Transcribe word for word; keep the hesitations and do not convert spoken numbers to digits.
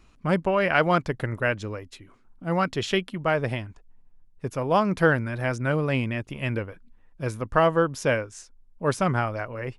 My boy, I want to congratulate you. I want to shake you by the hand. It's a long turn that has no lane at the end of it, as the proverb says, or somehow that way.